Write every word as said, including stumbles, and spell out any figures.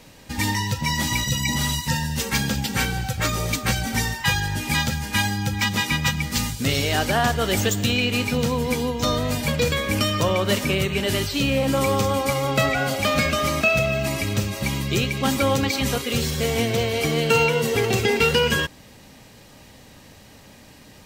Me ha dado de su espíritu poder que viene del cielo, y cuando me siento triste